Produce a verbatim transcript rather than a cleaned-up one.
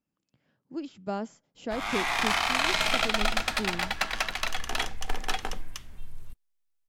which bus should I take to Finnish Supplementary School?